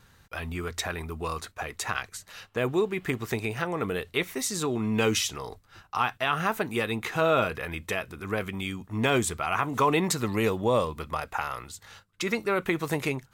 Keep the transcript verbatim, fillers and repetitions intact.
and you are telling the world to pay tax, there will be people thinking, hang on a minute, if this is all notional, I, I haven't yet incurred any debt that the revenue knows about. I haven't gone into the real world with my pounds. Do you think there are people thinking,